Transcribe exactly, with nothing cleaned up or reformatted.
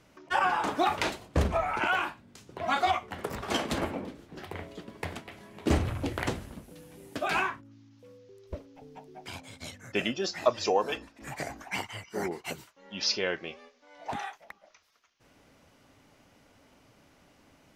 Did you just absorb it? Ooh, you scared me.